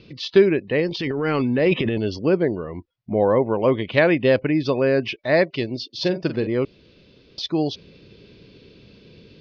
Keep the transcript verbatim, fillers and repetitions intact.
student dancing around naked in his living room. Moreover, Logan County deputies allege Adkins sent the video to schools.